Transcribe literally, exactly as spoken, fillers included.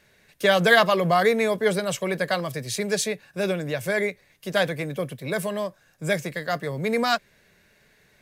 Και Αντρέα Παλομπαρίνη, ο οποίος δεν ασχολείται καν με αυτή τη σύνδεση, δεν τον ενδιαφέρει, κοιτάει το κινητό του τηλέφωνο, δέχτηκε κάποιο μήνυμα.